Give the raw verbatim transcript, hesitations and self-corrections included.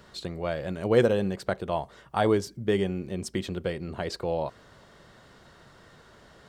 interesting way, and a way that I didn't expect at all. I was big in, in speech and debate in high school.